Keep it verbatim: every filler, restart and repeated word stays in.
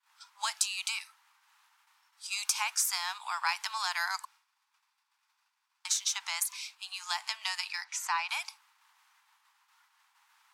What do you do? You text them or write them a letter or relationship is, and you let them know that you're excited